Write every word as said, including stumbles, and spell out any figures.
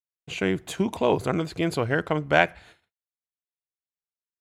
Shave too close under the skin so hair comes back.